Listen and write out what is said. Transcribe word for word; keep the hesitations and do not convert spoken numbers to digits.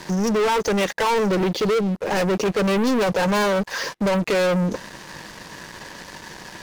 qui doit tenir compte de l'équilibre avec l'économie, notamment. Donc, euh,